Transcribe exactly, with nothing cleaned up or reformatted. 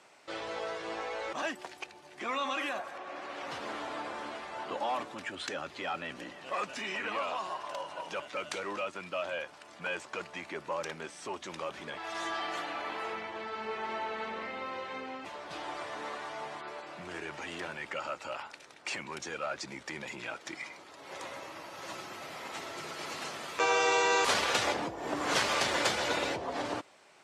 भाई गरुड़ा मर गया तो और कुछ उसे हथियाने में। हथिया जब तक गरुड़ा जिंदा है मैं इस गद्दी के बारे में सोचूंगा भी नहीं। मेरे भैया ने कहा था कि मुझे राजनीति नहीं आती।